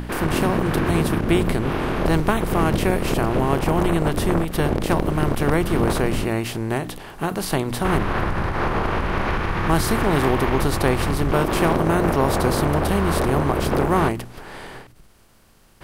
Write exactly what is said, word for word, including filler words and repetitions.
from Cheltenham to Painswick Beacon, then back via Churchtown while joining in the two metre Cheltenham Amateur Radio Association net at the same time. My signal is audible to stations in both Cheltenham and Gloucester simultaneously on much of the ride.